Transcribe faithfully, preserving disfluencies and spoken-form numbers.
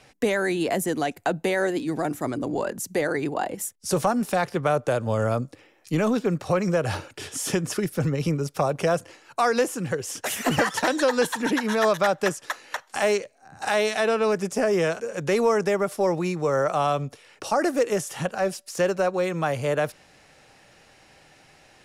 Berry as in like a bear that you run from in the woods, berry-wise. So fun fact about that, Moira. You know who's been pointing that out since we've been making this podcast? Our listeners. We have tons of listener email about this. I, I I don't know what to tell you. They were there before we were. Um, part of it is that I've said it that way in my head. I've